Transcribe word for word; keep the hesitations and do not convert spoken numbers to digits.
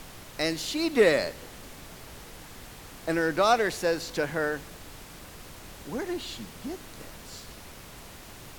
And she did. And her daughter says to her, where does she get this?